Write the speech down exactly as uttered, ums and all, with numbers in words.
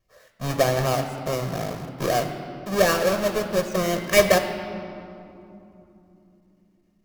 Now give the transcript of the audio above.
you buy a house and um, yeah. Yeah, one hundred percent. I definitely